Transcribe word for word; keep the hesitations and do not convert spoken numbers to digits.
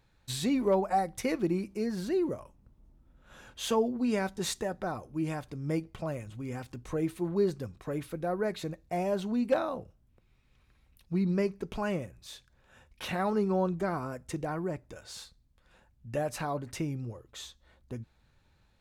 Zero activity is zero. So we have to step out. We have to make plans. We have to pray for wisdom, pray for direction as we go. We make the plans, counting on God to direct us. That's how the team works. The